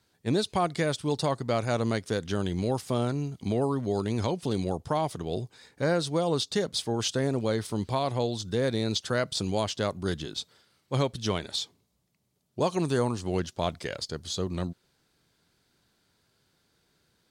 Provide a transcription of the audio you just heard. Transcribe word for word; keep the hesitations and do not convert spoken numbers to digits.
In this podcast, we'll talk about how to make that journey more fun, more rewarding, hopefully more profitable, as well as tips for staying away from potholes, dead ends, traps, and washed-out bridges. We hope you join us. Welcome to the Owner's Voyage Podcast, episode number